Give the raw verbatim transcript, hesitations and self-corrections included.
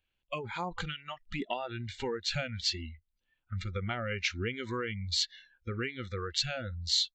Oh, how can I not be ardent for eternity, and for the marriage ring of rings, the ring of the returns?